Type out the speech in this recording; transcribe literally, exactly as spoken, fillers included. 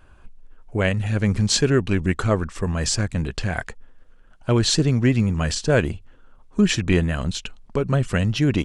when, having considerably recovered from my second attack, I was sitting reading in my study, who should be announced but my friend Judy.